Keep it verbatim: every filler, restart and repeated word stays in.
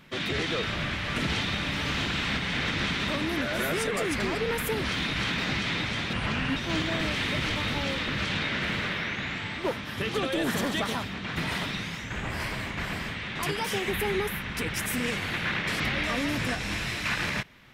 敵の突撃。ありがとうございます。撃墜。ありがとう。